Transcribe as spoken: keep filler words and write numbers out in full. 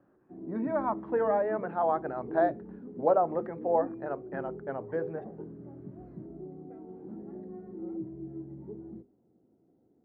You hear how clear I am and how I can unpack what I'm looking for in a, in a, in a business?